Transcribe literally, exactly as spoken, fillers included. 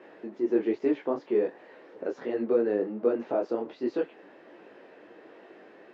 de tes objectifs, je pense que ça serait une bonne, une bonne façon. Puis c'est sûr que